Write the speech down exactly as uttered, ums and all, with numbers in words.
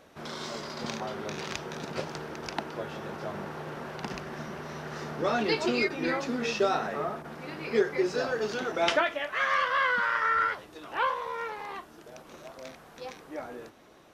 Ron, you're too, you're too shy. Huh? Here, is there, is there a bathroom? Ah! Ah! Yeah. Yeah, I did.